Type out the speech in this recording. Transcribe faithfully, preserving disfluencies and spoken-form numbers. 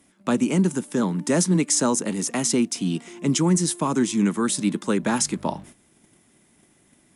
By the end of the film, Desmond excels at his S A T and joins his father's university to play basketball.